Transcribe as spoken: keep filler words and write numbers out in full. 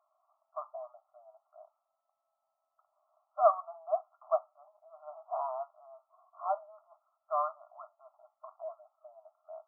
performance management. So the next question you may have is, how do you get started with business performance management?